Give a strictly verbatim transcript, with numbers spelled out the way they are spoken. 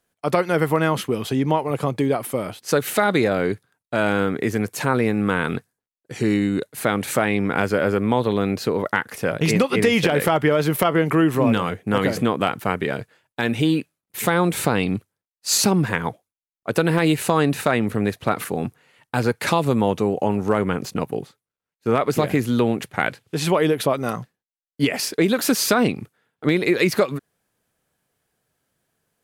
I don't know if everyone else will, so you might want to kind of do that first. So Fabio um, is an Italian man who found fame as a, as a model and sort of actor. He's in, not the D J Italy. Fabio, as in Fabio and Groove Rider. No, no, okay. He's not that Fabio. And he found fame somehow. I don't know how you find fame from this platform as a cover model on romance novels. So that was like yeah. his launch pad. This is what he looks like now. Yes, he looks the same. I mean, he's got